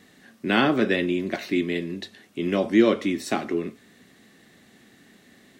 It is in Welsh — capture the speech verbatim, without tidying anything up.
Na fydden ni'n gallu mynd i nofio dydd Sadwrn.